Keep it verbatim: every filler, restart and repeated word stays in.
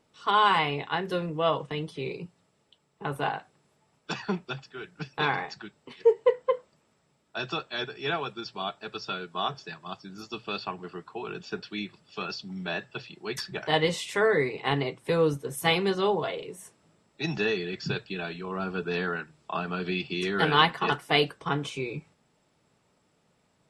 Hi, I'm doing well, thank you. How's that? That's good. All right. That's good. I thought, you know what this mar- episode marks now, Martin? This is the first time we've recorded since we first met a few weeks ago. That is true, and it feels the same as always. Indeed, except, you know, you're over there and I'm over here. And, and I can't yeah. fake punch you.